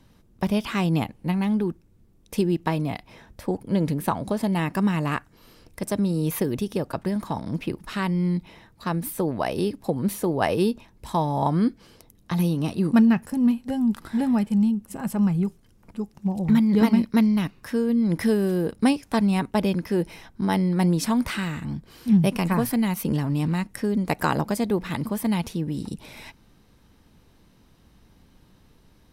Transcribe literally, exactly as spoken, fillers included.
ประเทศไทยเนี่ยนั่งๆดูทีวีไปเนี่ยทุก หนึ่งถึงสอง โฆษณาก็มาละก็จะมีสื่อที่เกี่ยวกับเรื่องของผิวพรรณความสวยผมสวยผอมอะไรอย่างเงี้ยอยู่มันหนักขึ้นไหมเรื่องเรื่องไวท์เทนนิ่งสมัยยุคยุคโมโอมันมันมันหนักขึ้นคือไม่ตอนนี้ประเด็นคือมันมันมีช่องทางในการโฆษณาสิ่งเหล่านี้มากขึ้นแต่ก่อนเราก็จะดูผ่านโฆษณาทีวี